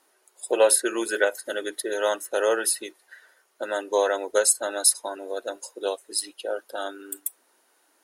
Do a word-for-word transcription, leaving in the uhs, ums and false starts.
خلاصه روز رفتن به تهران فرا رسید و من بارمو بستم، از خانوادم خداحافظی کردم.